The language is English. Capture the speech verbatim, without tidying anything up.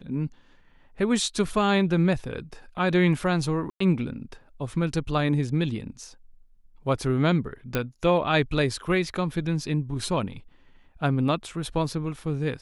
he wished to find a method, either in France or England, of multiplying his millions. But remember that though I place great confidence in Busoni, I am not responsible for this.